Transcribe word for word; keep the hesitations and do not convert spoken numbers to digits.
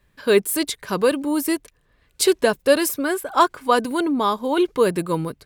حٲدثٕچ خبر بوزتھ چھ دفترس منٛز اکھ وودوُن ماحول پٲدٕ گوٚمت۔